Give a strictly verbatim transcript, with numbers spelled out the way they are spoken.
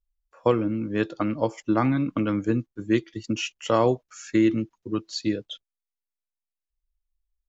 Pollen wird an oft langen und im Wind beweglichen Staubfäden produziert.